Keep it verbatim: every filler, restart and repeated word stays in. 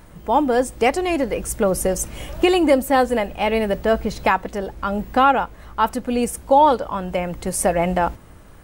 Bombers detonated explosives, killing themselves in an area in the Turkish capital Ankara after police called on them to surrender.